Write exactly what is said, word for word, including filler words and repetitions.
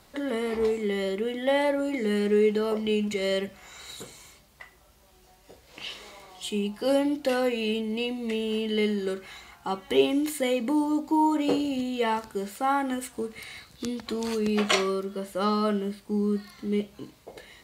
Leroy, Leroy, Leroy, Leroy, Doamne cer. Și cântă inimile lor, aprinse-i bucuria că s-a născut Mântuitor, că s-a născut